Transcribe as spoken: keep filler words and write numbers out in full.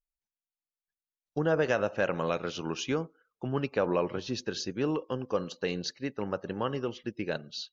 Una vegada ferma la resolució, comuniqueu-la al registre civil on conste inscrit el matrimoni dels litigants.